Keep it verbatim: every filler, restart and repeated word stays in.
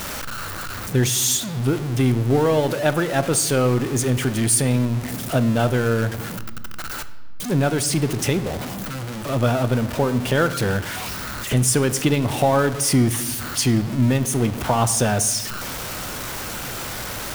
There's the, the world, every episode is introducing another another seat at the table of, a, of an important character. And so it's getting hard to to mentally process